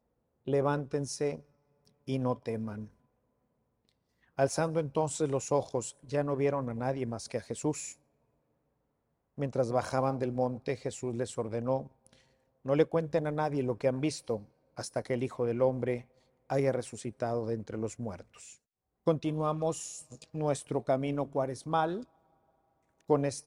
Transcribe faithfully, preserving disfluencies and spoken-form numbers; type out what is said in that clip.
levántense y no teman. Alzando entonces los ojos, ya no vieron a nadie más que a Jesús. Mientras bajaban del monte, Jesús les ordenó: no le cuenten a nadie lo que han visto, hasta que el Hijo del Hombre haya resucitado de entre los muertos. Continuamos nuestro camino cuaresmal con este